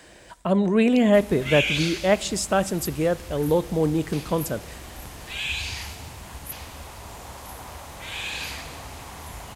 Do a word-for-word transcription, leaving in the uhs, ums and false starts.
I'm really happy that we actually starting to get a lot more Nikon content.